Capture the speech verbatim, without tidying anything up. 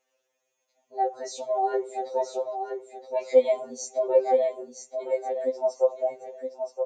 L'impression orale fut transformée, matérialiste, matérialiste, et n'était plus transportable, n'était plus transportable.